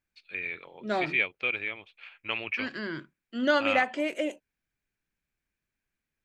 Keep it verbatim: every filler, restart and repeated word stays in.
Eh, o, sí, sí, No. autores, digamos. No mucho. Mm, mm. No, Ah, mira que eh,